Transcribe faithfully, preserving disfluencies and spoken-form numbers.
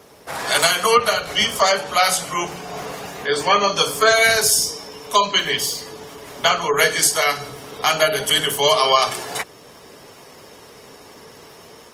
And I know that B five Plus Group is one of the first companies that will register under the twenty-four hour